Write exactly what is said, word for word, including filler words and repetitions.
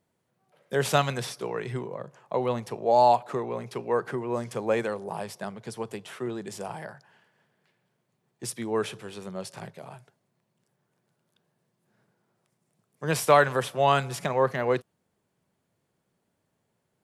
There are some in this story who are, are willing to walk, who are willing to work, who are willing to lay their lives down because what they truly desire is to be worshipers of the Most High God. We're going to start in verse one, just kind of working our way